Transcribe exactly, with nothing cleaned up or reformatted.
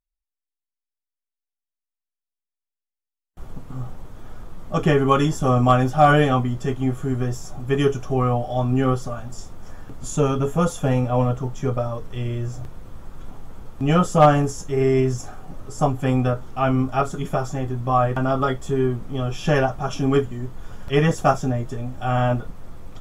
Okay everybody, so my name is Harry and I'll be taking you through this video tutorial on neuroscience. So the first thing I want to talk to you about is neuroscience is something that I'm absolutely fascinated by, and I'd like to you know share that passion with you. It is fascinating, and